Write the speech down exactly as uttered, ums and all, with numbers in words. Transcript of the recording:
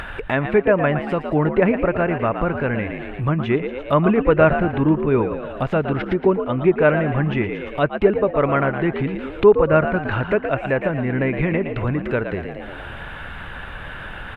एम्फेटामाइन्सचा कोणत्याही प्रकारे वापर करणे म्हणजे अंमली पदार्थ दुरुपयोग असा दृष्टिकोन अंगीकारणे म्हणजे अत्यल्प प्रमाणात देखील तो पदार्थ घातक असल्याचा निर्णय घेणे ध्वनित करते।